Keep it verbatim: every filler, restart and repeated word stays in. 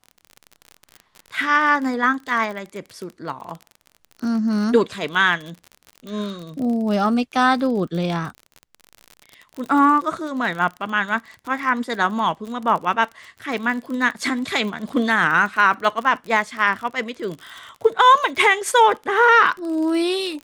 ถ้าในร่างกายอะไรเจ็บสุดเหรออือหือดูดไขมันอืม โอ้ยอ้อไม่กล้าดูดเลยอ่ะคุณอ้อก็คือเหมือนแบบประมาณว่าพอทำเสร็จแล้วหมอเพิ่งมาบอกว่าแบบไขมันคุณหนาชั้นไขมันคุณหนาครับแล้วก็แบบยาชาเข้าไปไม่ถึงคุณอ้อเหมือนแทงสดอะอุ้ย